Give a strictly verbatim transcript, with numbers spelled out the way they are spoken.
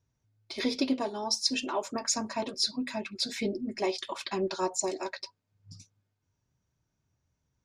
Die richtige Balance zwischen Aufmerksamkeit und Zurückhaltung zu finden, gleicht oft einem Drahtseilakt.